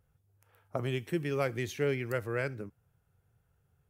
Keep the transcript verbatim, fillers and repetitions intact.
I mean, it could be like the Australian referendum.